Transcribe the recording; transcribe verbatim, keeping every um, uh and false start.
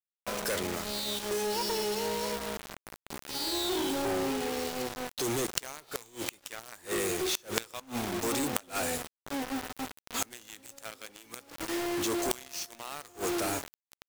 करना। तुम्हें क्या कहूँ कि क्या है शब गम बुरी बला है। हमें ये भी था गनीमत जो कोई शुमार होता,